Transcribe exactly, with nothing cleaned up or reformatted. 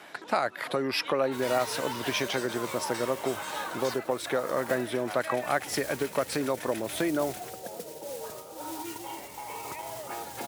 Tak, to już kolejny raz od dwa tysiące dziewiętnastego roku Wody Polskie organizują taką akcję edukacyjno-promocyjną.